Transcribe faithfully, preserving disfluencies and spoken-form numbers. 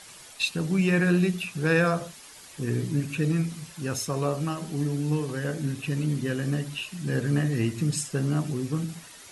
İşte bu yerellik veya e, ülkenin yasalarına uyumlu veya ülkenin geleneklerine, eğitim sistemine uygun